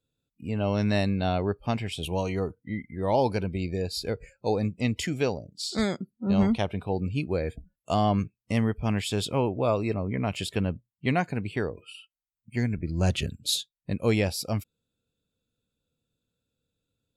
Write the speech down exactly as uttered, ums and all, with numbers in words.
You know, and then uh, Rip Hunter says, "Well, you're you're all going to be this." Or, oh, and, and two villains, mm, mm-hmm. you know, Captain Cold and Heatwave. Um, and Rip Hunter says, "Oh, well, you know, you're not just gonna, you're not gonna be heroes. You're gonna be legends." And oh yes, I'm.